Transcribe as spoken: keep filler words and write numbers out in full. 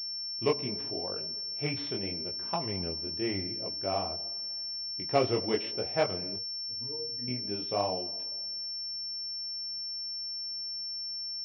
looking for and hastening the coming of the day of God, because of which the heavens will be dissolved